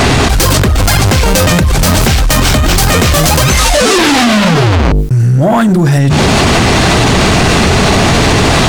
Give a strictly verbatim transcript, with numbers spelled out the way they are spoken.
Moin, du Held.